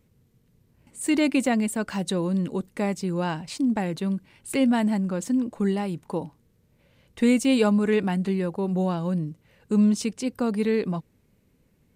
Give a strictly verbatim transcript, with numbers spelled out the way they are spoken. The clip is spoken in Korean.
쓰레기장에서 가져온 옷가지와 신발 중 쓸만한 것은 골라 입고 돼지 여물을 만들려고 모아온 음식 찌꺼기를 먹고